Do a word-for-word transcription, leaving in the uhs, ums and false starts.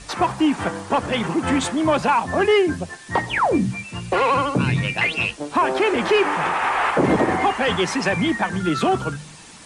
Sportif, Popeye, Brutus, Mimosa, Olive. Ah, j'ai gagné. Ah, quelle équipe! Popeye et ses amis parmi les autres